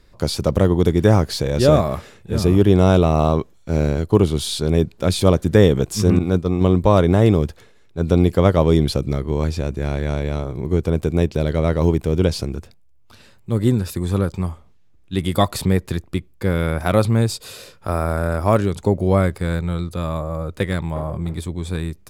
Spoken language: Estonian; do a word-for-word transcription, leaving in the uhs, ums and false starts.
kas seda praegu kuidagi tehakse ja, ja see, ja see Jüri Naela äh, kursus neid asju alati teeb, et see, mm-hmm. need on, ma olen paari näinud, need on ikka väga võimsad nagu asjad ja, ja, ja ma kujutan ette, et näitlejale ka väga huvitavad ülesanded. No kindlasti, kui sa oled noh, ligi kaks meetrit pikk äh, härrasmees, äh, harjunud kogu aeg äh, tegema mingisuguseid